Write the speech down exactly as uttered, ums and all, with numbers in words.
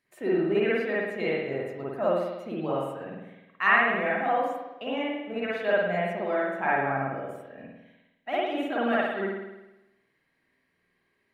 to Leadership Tidbits with Coach T. Wilson. I am your host and leadership mentor, Tyron Wilson. Thank you so much for